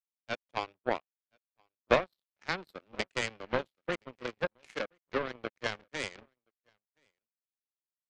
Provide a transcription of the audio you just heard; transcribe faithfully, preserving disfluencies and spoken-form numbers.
at San Juan. Thus, Hansen became the most frequently hit ship during the campaign